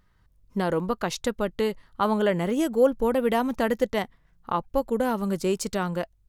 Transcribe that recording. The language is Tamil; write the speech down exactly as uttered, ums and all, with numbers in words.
நான் ரொம்ப கஷ்டப்பட்டு அவங்கள நிறைய கோல் போட விடாம தடுத்துட்டேன், அப்ப கூட அவங்க ஜெயிச்சுட்டாங்க.